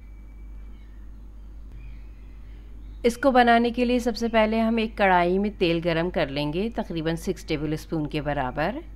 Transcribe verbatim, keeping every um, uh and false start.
इसको बनाने के लिए सबसे पहले हम एक कढ़ाई में तेल गरम कर लेंगे, तकरीबन सिक्स टेबल स्पून के बराबर।